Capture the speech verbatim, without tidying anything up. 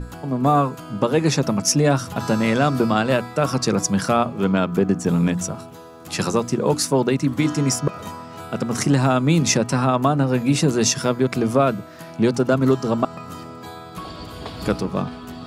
נאמר, ברגע שאתה מצליח, אתה נעלם במעלה התחת של עצמך ומאבד את זה לנצח. כשחזרתי לאוקספורד הייתי בלתי נסבל. אתה מתחיל להאמין שאתה האמן הרגיש הזה שחייב להיות לבד, להיות אדם מלא דרמה. כתובה.